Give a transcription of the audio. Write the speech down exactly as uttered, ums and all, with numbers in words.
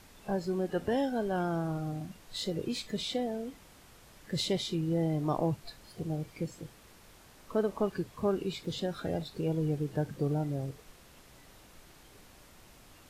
אז הוא מדבר על ה... שלאיש כשר קשה שיהיה מעות, זאת אומרת כסף. קודם כל, כי כל איש כשר חייב שתהיה לו ירידה גדולה מאוד.